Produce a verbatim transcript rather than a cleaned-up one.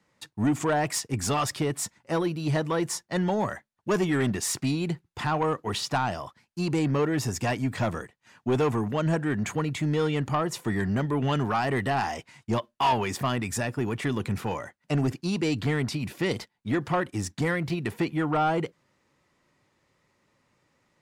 roof racks, exhaust kits, L E D headlights, and more. Whether you're into speed, power, or style, eBay Motors has got you covered. With over one hundred twenty-two million parts for your number one ride or die, you'll always find exactly what you're looking for. And with eBay Guaranteed Fit, your part is guaranteed to fit your ride